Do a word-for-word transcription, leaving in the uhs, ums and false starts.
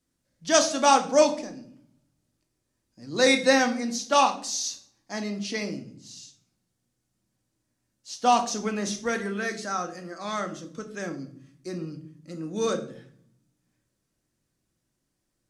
just about broken. They laid them in stocks and in chains. Stocks are when they spread your legs out and your arms and put them in, in wood.